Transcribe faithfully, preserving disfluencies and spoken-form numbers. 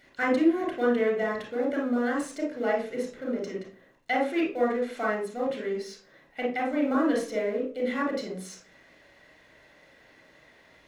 I do not wonder that where the monastic life is permitted, every order finds votaries, and every monastery inhabitants.